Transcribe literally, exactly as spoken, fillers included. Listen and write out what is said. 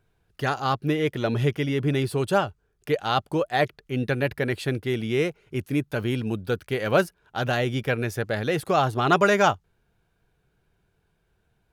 کیا آپ نے ایک لمحے کے لیے بھی نہیں سوچا کہ آپ کو ایکٹ انٹرنیٹ کنکشن کے لیے اتنی طویل مدت کے عوض ادائیگی کرنے سے پہلے اس کو آزمانا پڑے گا؟